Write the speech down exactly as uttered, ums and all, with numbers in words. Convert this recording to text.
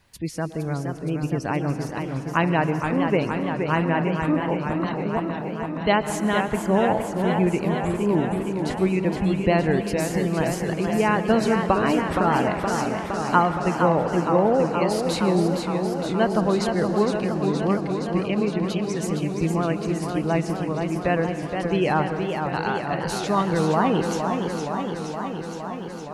Must be something wrong with me because I don't, I don't, I'm not improving. I'm not, I'm not improving. That's not the goal, for you to improve, for you to be better, to sin less. Yeah, those are byproducts of the goal. The goal is to let the Holy Spirit work in you, work the image of Jesus in you, be more like Jesus, be license, to be better, to be a, a, a stronger light.